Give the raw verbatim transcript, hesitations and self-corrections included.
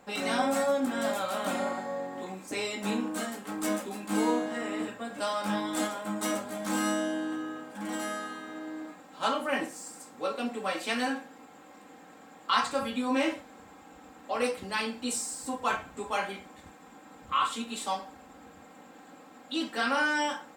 जाना तुमसे मिलकर तुमको है बताना। Hello friends, welcome to my channel. आज का वीडियो में और एक नाइंटीज़ सुपर डुपर हिट आशिकी सॉन्ग। ये गाना